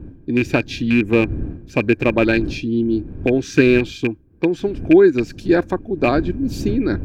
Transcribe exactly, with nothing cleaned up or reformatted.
iniciativa, saber trabalhar em time, consenso. Então são coisas que a faculdade ensina.